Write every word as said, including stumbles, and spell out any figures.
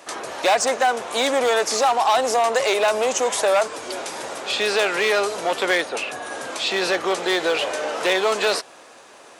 Gerçekten iyi bir yönetici ama aynı zamanda eğlenmeyi çok seven. She's a real motivator. She is a good leader. They don't just